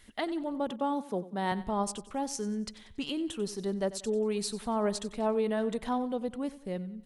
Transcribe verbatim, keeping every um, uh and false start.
anyone but a Barthorpe man, past or present, be interested in that story so far as to carry an old account of it with him?